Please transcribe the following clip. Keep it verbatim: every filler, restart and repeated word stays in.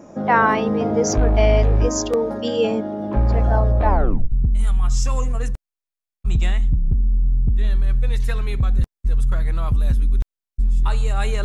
Time in this hotel is two P M Check out now. Damn, my show, you know this me gang. Damn man, finish telling me about that that was cracking off last week with. Oh yeah, oh yeah.